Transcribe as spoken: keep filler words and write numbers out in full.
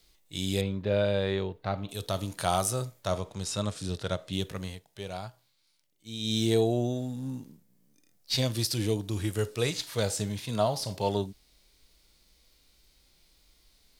E ainda eu tava, eu tava em casa, tava começando a fisioterapia para me recuperar. E eu tinha visto o jogo do River Plate, que foi a semifinal, São Paulo...